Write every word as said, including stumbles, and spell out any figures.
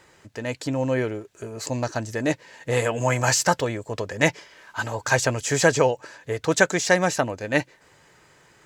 ってね、昨日の夜そんな感じでね、えー、思いましたということでね、あの会社の駐車場、えー、到着しちゃいましたのでね、